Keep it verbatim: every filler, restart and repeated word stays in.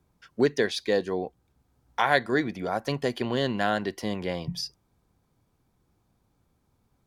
with their schedule, I agree with you. I think they can win nine to ten games.